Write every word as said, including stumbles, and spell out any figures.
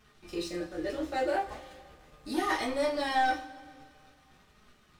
A little further. Yeah, and then uh,